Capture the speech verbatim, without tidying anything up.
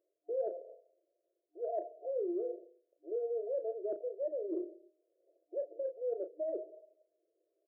If you have pain, men and women representing you. Let's make no mistake.